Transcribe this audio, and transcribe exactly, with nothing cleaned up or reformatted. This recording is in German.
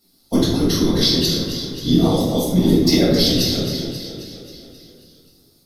und Kulturgeschichte, wie auch auf Militärgeschichte.